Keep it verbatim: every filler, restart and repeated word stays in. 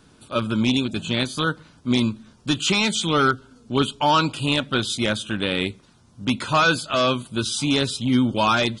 of the meeting with the chancellor. I mean, the chancellor was on campus yesterday because of the C S U-wide